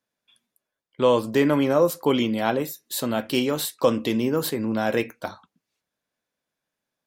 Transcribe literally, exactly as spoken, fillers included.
Los denominados colineales son aquellos contenidos en una recta.